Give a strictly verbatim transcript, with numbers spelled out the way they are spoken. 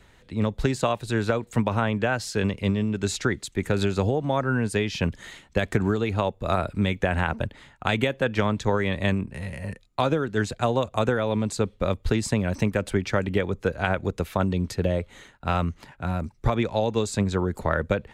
you know, police officers out from behind us and, and into the streets, because there's a whole modernization that could really help uh, make that happen. I get that John Tory and, and other there's ele- other elements of, of policing, and I think that's what we tried to get with the uh, with the funding today. Um, uh, probably all those things are required, but